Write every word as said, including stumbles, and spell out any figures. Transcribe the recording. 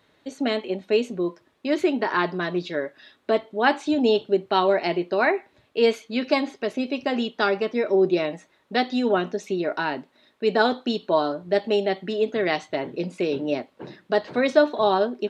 advertisement in Facebook using the Ad Manager. But what's unique with Power Editor is you can specifically target your audience that you want to see your ad without people that may not be interested in seeing it. But first of all, if